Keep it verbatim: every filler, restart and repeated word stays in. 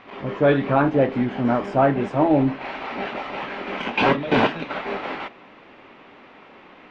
I tried to contact you from outside this home.